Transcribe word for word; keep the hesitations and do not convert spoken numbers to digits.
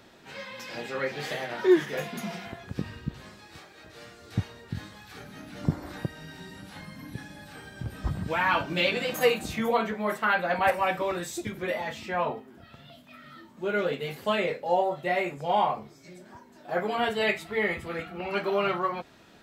That's the right to Santa. Good. Wow, maybe they play two hundred more times. I might want to go to this stupid ass show. Literally, they play it all day long. Everyone has that experience when they want to go in a room.